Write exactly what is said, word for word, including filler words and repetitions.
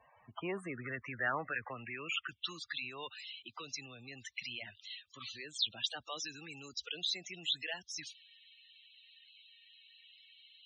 e de gratidão para com Deus que tudo criou e continuamente cria. Por vezes, basta a pausa de um minuto para nos sentirmos gratos e